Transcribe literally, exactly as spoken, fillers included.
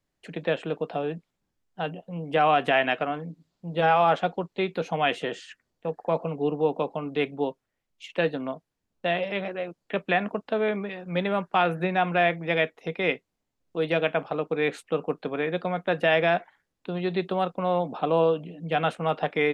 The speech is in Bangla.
ছুটিতে আসলে কোথাও আহ, যাওয়া যায় না, কারণ যাওয়া আসা করতেই তো সময় শেষ। তো কখন ঘুরবো কখন দেখবো সেটার জন্য তাই এ- একটা প্ল্যান করতে হবে। মিনিমাম পাঁচ দিন আমরা এক জায়গায় থেকে ওই জায়গাটা ভালো করে এক্সপ্লোর করতে পারি, এরকম একটা জায়গা। তুমি যদি তোমার কোনো ভালো জানাশোনা থাকে